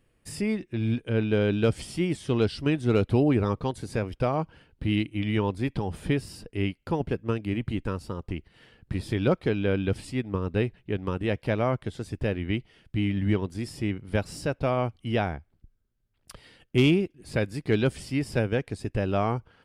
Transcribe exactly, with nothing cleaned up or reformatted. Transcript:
si l'officier est sur le chemin du retour, il rencontre ses serviteurs, puis ils lui ont dit « Ton fils est complètement guéri, puis il est en santé. » Puis c'est là que l'officier demandait, il a demandé à quelle heure que ça s'était arrivé, puis ils lui ont dit « C'est vers sept heures hier. » Et ça dit que l'officier savait que c'était l'heure